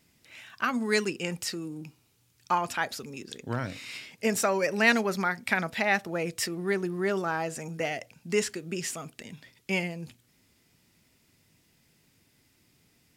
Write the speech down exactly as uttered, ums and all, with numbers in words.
I'm really into all types of music. Right. And so Atlanta was my kind of pathway to really realizing that this could be something. And